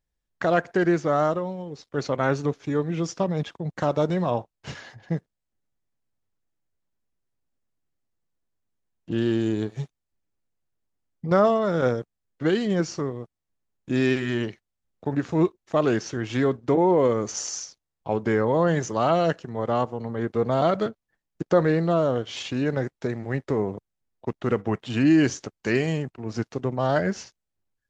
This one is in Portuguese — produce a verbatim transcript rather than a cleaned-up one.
caracterizaram os personagens do filme justamente com cada animal. E não, é bem isso. E como fu- falei, surgiu dos aldeões lá que moravam no meio do nada. E também na China tem muito cultura budista, templos e tudo mais.